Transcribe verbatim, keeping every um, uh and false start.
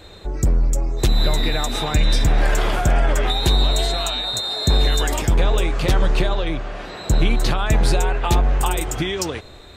Don't get outflanked. Left side. Cameron Kelly. Kelly, Cameron Kelly, he times that up ideally.